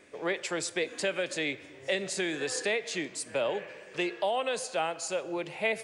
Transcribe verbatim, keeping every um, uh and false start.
retrospectivity into the statutes bill, the honest answer would have